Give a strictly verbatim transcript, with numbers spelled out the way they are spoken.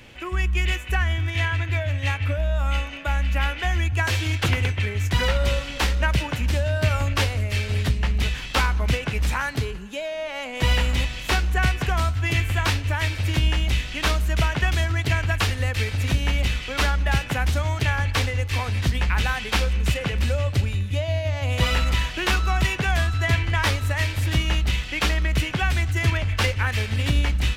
The wickedest time, me and my girl a come. Bunch of American beat to the place come. Now put it down, yeah. Papa make it handy, yeah. Sometimes coffee, sometimes tea. You know, say about the Americans are celebrity. We ram dance at town and in the country. A lot of girls, we say them love we, yeah. Look how the girls, them nice and sweet. The glimity, glamity, way they underneath.